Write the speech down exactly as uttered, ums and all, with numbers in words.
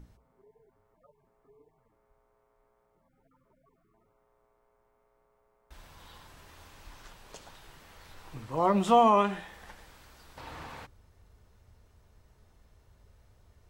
Bottoms on.